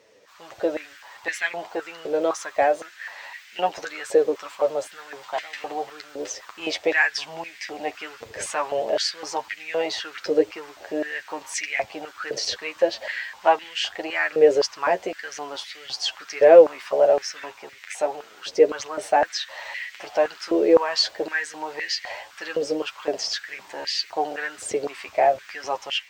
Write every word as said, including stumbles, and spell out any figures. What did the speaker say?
um bocadinho, pensar um bocadinho na nossa casa. Não poderia ser de outra forma senão evocar Álvaro Lobo e Lúcio e inspirados muito naquilo que são as suas opiniões sobre tudo aquilo que acontecia aqui no Correntes de Escritas. Vamos criar mesas temáticas onde as pessoas discutirão e falarão sobre aquilo que são os temas lançados. Portanto, eu acho que mais uma vez teremos umas correntes de escritas com um grande significado que os autores